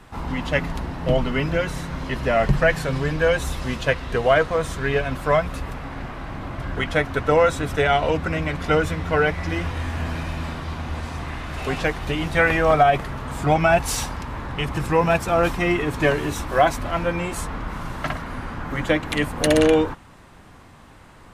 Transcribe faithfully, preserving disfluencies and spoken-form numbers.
We check all the windows. If there are cracks on windows, we check the wipers, rear and front. We check the doors if they are opening and closing correctly. We check the interior, like floor mats, if the floor mats are okay, if there is rust underneath. We check if all